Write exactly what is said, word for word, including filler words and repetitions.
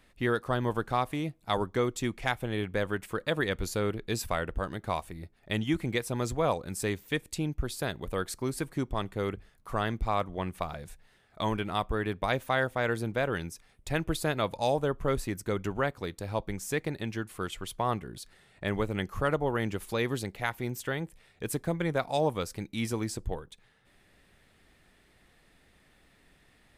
Here at Crime Over Coffee, our go-to caffeinated beverage for every episode is Fire Department Coffee, and you can get some as well and save fifteen percent with our exclusive coupon code crime pod fifteen. Owned and operated by firefighters and veterans, ten percent of all their proceeds go directly to helping sick and injured first responders. And with an incredible range of flavors and caffeine strength, it's a company that all of us can easily support.